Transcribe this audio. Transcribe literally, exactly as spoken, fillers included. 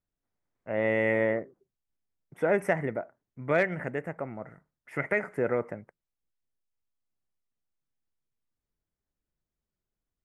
آه... سؤال سهل بقى، بايرن خدتها كام مرة؟ مش محتاج اختيارات انت.